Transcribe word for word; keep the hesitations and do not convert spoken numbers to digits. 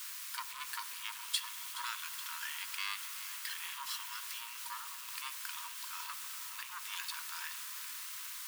کبھی کبھی مجھے برا لگتا ہے کہ گھریلو خواتین کو ان کے کام کا حق نہیں دیا جاتا ہے.